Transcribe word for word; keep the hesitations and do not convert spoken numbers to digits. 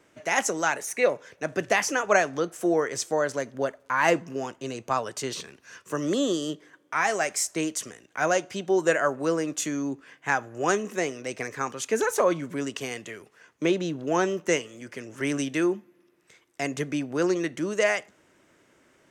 That's a lot of skill. Now, but that's not what I look for as far as like what I want in a politician. For me, I like statesmen. I like people that are willing to have one thing they can accomplish, because that's all you really can do. Maybe one thing you can really do, and to be willing to do that,